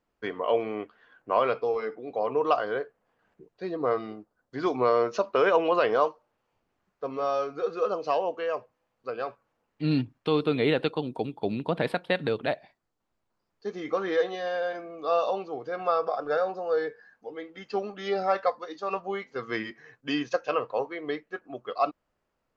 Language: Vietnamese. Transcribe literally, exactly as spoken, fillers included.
gì mà ông nói là tôi cũng có nốt lại rồi đấy. Thế nhưng mà ví dụ mà sắp tới ông có rảnh không? Tầm uh, giữa giữa tháng sáu ok không? Rảnh không? Ừ, tôi tôi nghĩ là tôi cũng cũng cũng có thể sắp xếp được đấy. Thế thì có gì anh uh, ông rủ thêm mà bạn gái ông, xong rồi bọn mình đi chung, đi hai cặp vậy cho nó vui. Tại vì đi chắc chắn là có cái mấy tiết mục kiểu ăn